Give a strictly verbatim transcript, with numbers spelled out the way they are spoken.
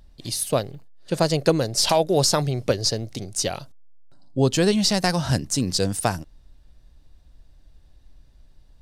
一算就发现根本超过商品本身定价。我觉得因为现在代购很竞争泛，